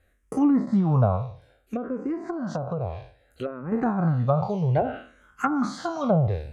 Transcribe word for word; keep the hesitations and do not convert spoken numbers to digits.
पुलिसनि उनाव माखासे सोलोंसाफोरा लानाय दाहारनि बिबांखौ नुना आं सोमोनांदों।